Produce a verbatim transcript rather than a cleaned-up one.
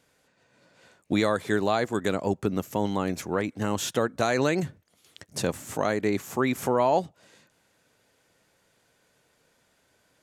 We are here live. We're going to open the phone lines right now. Start dialing. It's a Friday free-for-all.